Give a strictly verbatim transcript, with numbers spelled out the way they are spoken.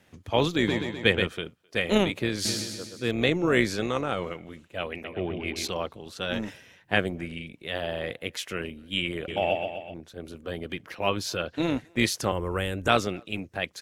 positive benefit, Dan, mm. because the memories, and I know we go into four-year cycles, so mm. having the uh, extra year off in terms of being a bit closer mm. this time around doesn't impact